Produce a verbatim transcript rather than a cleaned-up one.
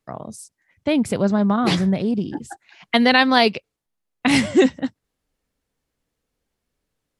girls. Thanks. It was my mom's in the eighties. And then I'm like,